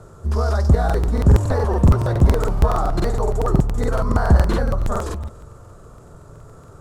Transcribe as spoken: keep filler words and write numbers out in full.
But I gotta get the table, cause I get a vibe. Nigga work, get a mind in the person.